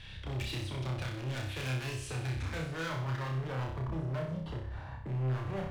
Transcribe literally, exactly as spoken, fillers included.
Pompiers sont intervenus à Fellawes avec treize heures. Aujourd'hui, à l'entreprise Matic, une